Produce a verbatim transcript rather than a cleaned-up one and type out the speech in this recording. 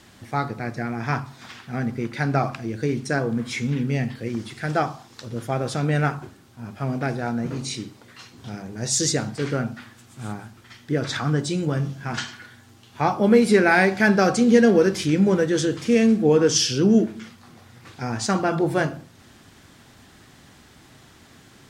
发给大家了哈，然后你可以看到，也可以在我们群里面可以去看到，我都发到上面了啊，盼望大家呢一起啊来思想这段啊比较长的经文哈。好，我们一起来看到今天的我的题目呢，就是天国的食物啊，上半部分。